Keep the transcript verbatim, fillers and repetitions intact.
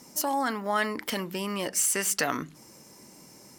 It's all in one convenient system.